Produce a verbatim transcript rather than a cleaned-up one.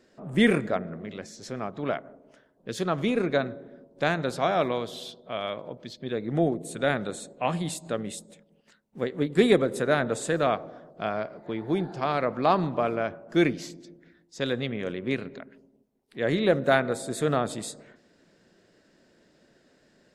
virgan, millest see sõna tuleb. Ja sõna virgan tähendas ajaloos hoopis äh, midagi muud, see tähendas ahistamist või, või kõigepealt see tähendas seda, äh, kui hunt haarab lambale kõrist, selle nimi oli virgan. Ja hiljem tähendas see sõna siis